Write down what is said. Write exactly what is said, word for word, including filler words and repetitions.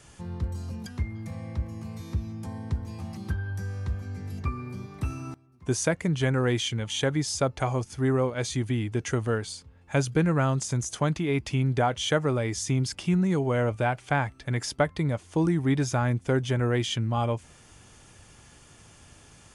The second generation of Chevy's sub-Tahoe three-row S U V, the Traverse, has been around since twenty eighteen. Chevrolet seems keenly aware of that fact and expecting a fully redesigned third-generation model